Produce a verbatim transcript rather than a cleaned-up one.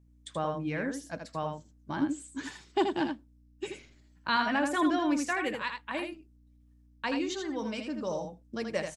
twelve years, at twelve months. um, and I was telling Bill when we started, I, I, I usually will make a goal like this.